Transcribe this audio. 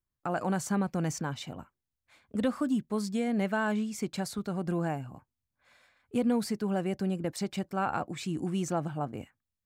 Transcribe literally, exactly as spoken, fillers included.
ale ona sama to nesnášela. Kdo chodí pozdě, neváží si času toho druhého. Jednou si tuhle větu někde přečetla a už jí uvízla v hlavě.